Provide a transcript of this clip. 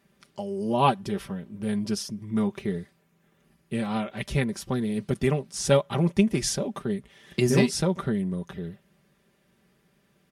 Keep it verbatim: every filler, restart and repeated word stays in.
a lot different than just milk here. Yeah, I, I can't explain it, but they don't sell. I don't think they sell Korean. Is they it, don't sell Korean milk here.